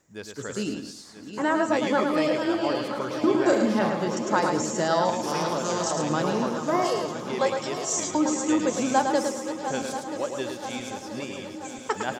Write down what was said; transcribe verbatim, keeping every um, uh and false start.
this Christmas. And I was like, well, really? Who couldn't have just tried to sell all of those for money? Right. Like, so stupid. You left us. Because what does Jesus need? Nothing.